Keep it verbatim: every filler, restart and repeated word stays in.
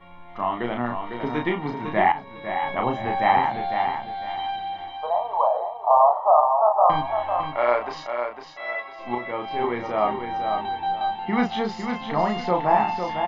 stronger than her. Because the dude was the dad. That was the dad. The dad. But anyway, uh, this, uh, this, uh, this we'll go to is, um, he was just, he was just going so fast. So fast.